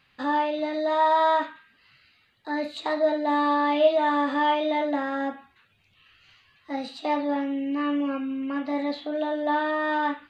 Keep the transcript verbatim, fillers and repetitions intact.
illallah, asyhadu an la ilaha illallah, asyhadu anna Muhammadar Rasulullah.